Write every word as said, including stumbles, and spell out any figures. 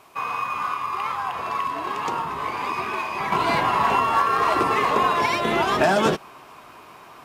Have it.